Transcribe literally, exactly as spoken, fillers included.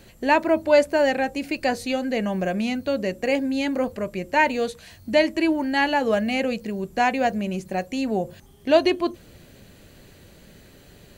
la propuesta de ratificación de nombramiento de tres miembros propietarios del Tribunal Aduanero y Tributario Administrativo. Los diputados